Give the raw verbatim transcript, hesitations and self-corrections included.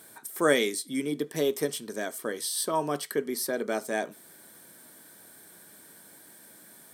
phrase, you need to pay attention to that phrase. So much could be said about that.